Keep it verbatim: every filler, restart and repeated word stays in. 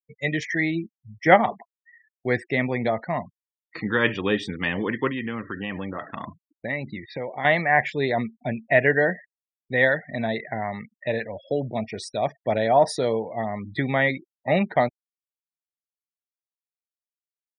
industry job with gambling dot com. Congratulations, man. What, what are you doing for gambling dot com? Thank you. So I'm actually, I'm an editor there, and I um, edit a whole bunch of stuff, but I also um, do my own content.